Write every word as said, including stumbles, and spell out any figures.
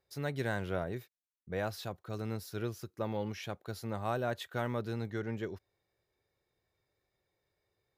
Sına giren Raif, beyaz şapkalının sırılsıklam olmuş şapkasını hala çıkarmadığını görünce